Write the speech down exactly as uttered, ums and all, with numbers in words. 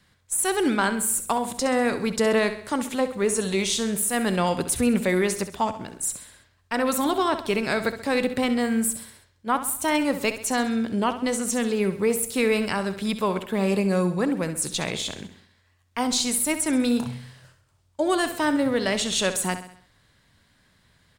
Seven months after we did a conflict resolution seminar between various departments, and it was all about getting over codependence, not staying a victim, not necessarily rescuing other people, but creating a win-win situation. And she said to me, all her family relationships had